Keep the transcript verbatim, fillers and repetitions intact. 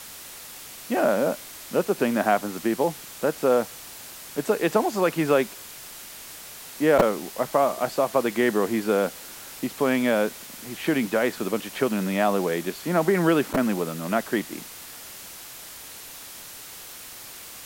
Yeah, that's a thing that happens to people. That's a, it's a, it's almost like he's like, yeah, I saw, I saw Father Gabriel. He's a, he's playing a, he's shooting dice with a bunch of children in the alleyway. Just, you know, being really friendly with them, though, not creepy.